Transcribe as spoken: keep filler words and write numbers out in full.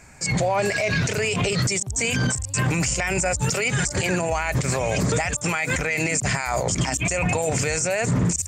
Born at three eighty-six Mhlanza Street in Wardville. That's my granny's house. I still go visit.